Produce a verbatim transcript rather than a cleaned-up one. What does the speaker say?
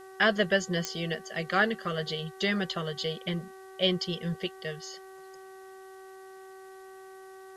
Other business units are gynecology, dermatology, and anti-infectives.